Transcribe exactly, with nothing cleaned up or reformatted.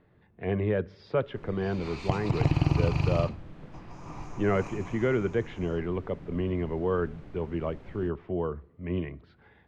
And he had such a command of his language that, uh, you know, if, if you go to the dictionary to look up the meaning of a word, there'll be like three or four meanings.